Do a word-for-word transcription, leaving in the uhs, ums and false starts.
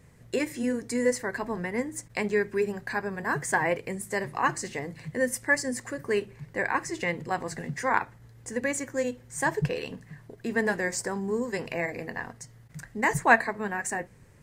If you do this for a couple of minutes and you're breathing carbon monoxide instead of oxygen, then this person's quickly, their oxygen level is going to drop. So they're basically suffocating, even though they're still moving air in and out. And that's why carbon monoxide